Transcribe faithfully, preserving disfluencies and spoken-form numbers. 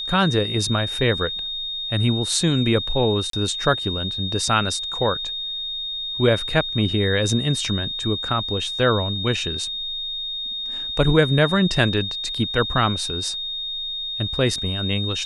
Kanda is my favorite, and he will soon be opposed to this truculent and dishonest court, who have kept me here as an instrument to accomplish their own wishes, but who have never intended to keep their promises and place me on the English